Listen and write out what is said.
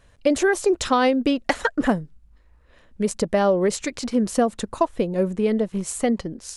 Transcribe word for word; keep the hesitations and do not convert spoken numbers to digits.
Interesting time be... Mister Bell restricted himself to coughing over the end of his sentence.